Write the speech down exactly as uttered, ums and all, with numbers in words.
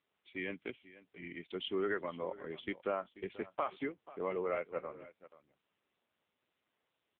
accidentes, y estoy seguro que cuando exista ese espacio se va a lograr esa ronda.